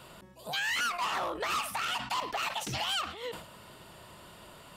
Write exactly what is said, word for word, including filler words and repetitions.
やだ、お前さんってバカしね！